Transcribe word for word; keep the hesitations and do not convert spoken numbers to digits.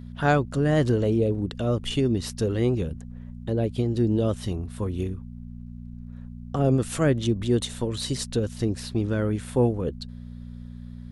How gladly I would help you, Mister Lingard, and I can do nothing for you. I'm afraid your beautiful sister thinks me very forward.